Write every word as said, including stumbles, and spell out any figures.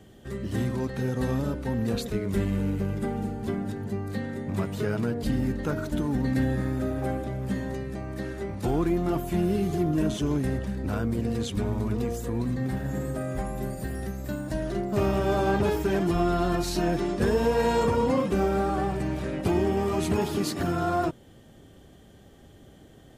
Λιγότερο από μια στιγμή ματιά να κοιταχτούνε. Μπορεί να φύγει μια ζωή, να μην λησμονηθούνε. Αν θέμασαι έρωτα, πώς με έχεις κάνει.